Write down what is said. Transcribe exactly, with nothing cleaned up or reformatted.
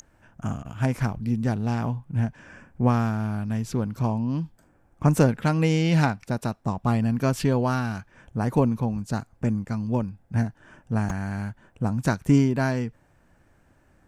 ให้ข่าวยืนยันแล้วนะฮะว่าในส่วนของคอนเสิร์ตครั้งนี้หากจะจัดต่อไปนั้นก็เชื่อว่าหลายคนคงจะเป็นกังวลนะฮะและหลังจากที่ได้